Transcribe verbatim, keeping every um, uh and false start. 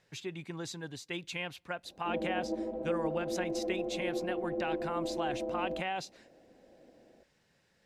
You can listen to the State Champs Preps podcast. Go to our website, state champs network dot com slash podcast.